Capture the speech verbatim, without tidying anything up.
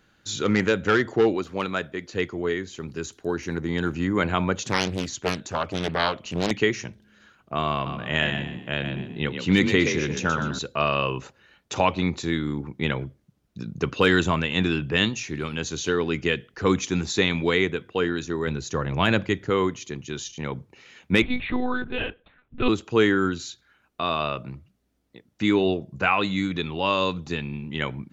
I mean, that very quote was one of my big takeaways from this portion of the interview, and how much time he spent talking about communication, um, and, and, you know, communication in terms of talking to, you know, the players on the end of the bench who don't necessarily get coached in the same way that players who are in the starting lineup get coached, and just, you know, making sure that those players um, feel valued and loved, and, you know,